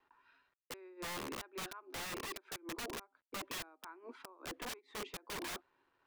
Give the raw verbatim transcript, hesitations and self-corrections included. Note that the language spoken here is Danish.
Øh, jeg bliver ramt af ikke at føle mig god nok. Jeg bliver bange for, at du ikke synes, jeg er god nok.